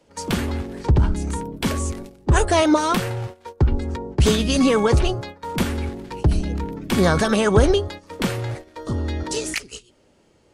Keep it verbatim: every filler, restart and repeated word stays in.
Okay, Mom. Can you get in here with me? You know, come here with me?